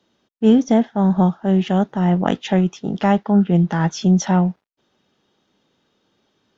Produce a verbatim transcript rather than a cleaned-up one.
表姐放學去咗大圍翠田街公園打韆鞦